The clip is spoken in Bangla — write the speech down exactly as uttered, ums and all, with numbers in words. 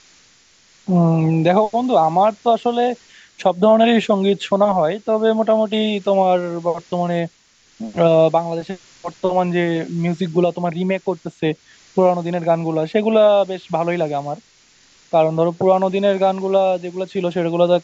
উম দেখো বন্ধু, আমার তো আসলে সব ধরনেরই সঙ্গীত শোনা হয়, তবে মোটামুটি তোমার বর্তমানে আহ, বাংলাদেশের বর্তমান যে মিউজিক গুলা তোমার রিমেক করতেছে পুরানো দিনের গানগুলা, সেগুলা বেশ ভালোই লাগে আমার। কারণ ধরো পুরানো দিনের গানগুলা যেগুলো ছিল সেগুলো